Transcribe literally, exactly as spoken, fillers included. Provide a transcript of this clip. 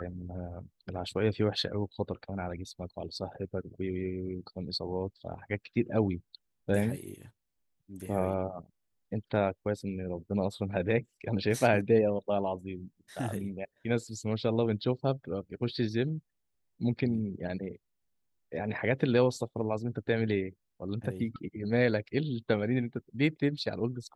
إن العشوائية فيه وحشة أوي، وخطر كمان على جسمك وعلى صحتك، و- و- وكمان إصابات، فحاجات كتير أوي. دي فاهم؟ حقيقة. دي حقيقة. فأنت كويس إن ربنا أصلا هداك. أنا شايفها هداية والله العظيم. أيوة. يعني في ناس بس ما شاء الله بنشوفها بتبقى بيخش الجيم، مم. ممكن يعني يعني حاجات اللي هو استغفر الله العظيم، أنت بتعمل إيه؟ ولا أنت أيوة. فيك إيه؟ مالك؟ إيه التمارين اللي أنت ليه بتمشي على الأولد